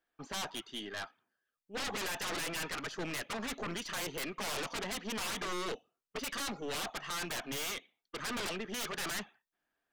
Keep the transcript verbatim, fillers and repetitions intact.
ทราบกี่ทีแล้วว่าเวลาจะรายงานการประชุมเนี่ยต้องให้คุณวิชัยเห็นก่อนแล้วค่อยไปให้พี่น้อยดูไม่ใช่ข้ามหัวประธานแบบนี้สุดท้ายมาลงที่พี่เข้าใจไหม